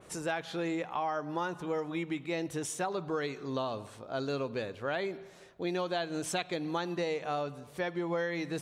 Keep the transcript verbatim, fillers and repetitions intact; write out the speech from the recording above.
This is actually our month where we begin to celebrate love a little bit, right? We know that in the second Monday of February, this